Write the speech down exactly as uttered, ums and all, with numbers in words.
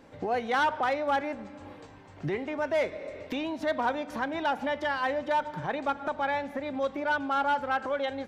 व या पायीवारी दिंडीमध्ये तीनशे भाविक सामील असल्याचे आयोजक हरिभक्तपरायण श्री मोतीराम महाराज राठोड यांनी